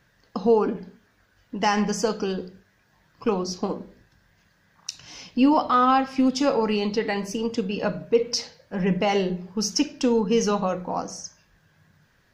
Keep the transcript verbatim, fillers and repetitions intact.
whole than the circle close home. You are future oriented and seem to be a bit a rebel who stick to his or her cause.